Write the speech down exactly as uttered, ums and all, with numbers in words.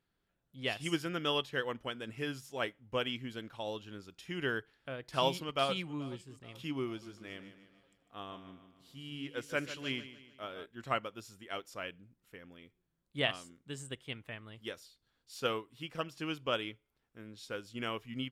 Yes. He was in the military at one point, and then his like buddy who's in college and is a tutor uh, tells Ki- him about... Kiwoo is his name. Kiwoo is his name. Um, he essentially... Uh, you're talking about this is the outside family. Yes, um, this is the Kim family. Yes. So he comes to his buddy and says, you know, if you need